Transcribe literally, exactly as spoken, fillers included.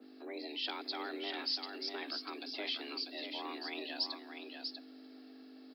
The reason shots are missed in sniper competitions is wrong range estimate.